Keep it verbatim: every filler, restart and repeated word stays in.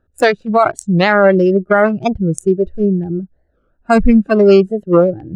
so she watched narrowly the growing intimacy between them, hoping for Louise's ruin.